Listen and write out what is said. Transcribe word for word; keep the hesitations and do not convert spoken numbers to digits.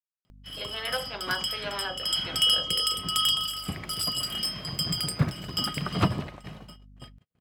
El género que más te llama la atención, por así decirlo.